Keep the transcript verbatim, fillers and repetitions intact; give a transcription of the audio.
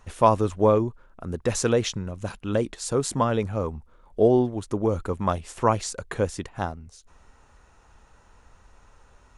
My father's woe, and the desolation of that late so smiling home, all was the work of my thrice accursed hands.